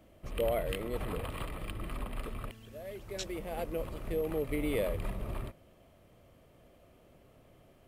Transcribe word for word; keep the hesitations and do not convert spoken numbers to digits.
Inspiring, isn't it? Today's going to be hard not to film or video.